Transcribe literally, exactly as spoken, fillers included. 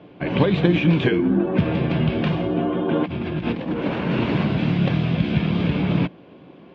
PlayStation two.